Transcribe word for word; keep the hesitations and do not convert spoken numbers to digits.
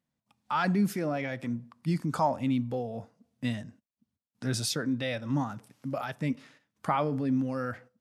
I do feel like I can, you can call any bull in. There's a certain day of the month, but I think probably more